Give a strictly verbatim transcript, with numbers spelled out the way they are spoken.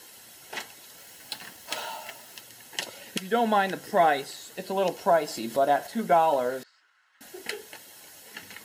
If you don't mind the price, it's a little pricey, but at two dollars,